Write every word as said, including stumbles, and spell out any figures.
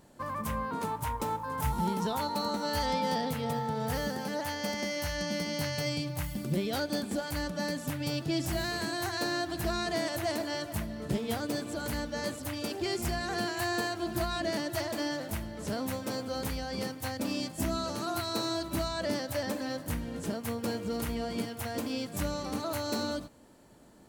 به یادت نفس میکشم کار دلم، به یادت نفس میکشم کار دلم، تمام دنیای منی تو کار دلم، تمام دنیای منی تو.